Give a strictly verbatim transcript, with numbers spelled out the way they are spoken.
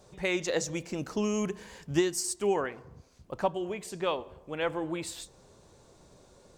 page as we conclude this story. A couple weeks ago, whenever we